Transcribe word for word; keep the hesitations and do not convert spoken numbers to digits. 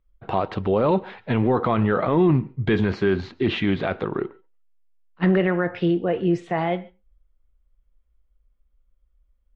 pot to boil and work on your own business's issues at the root. I'm going to repeat what you said.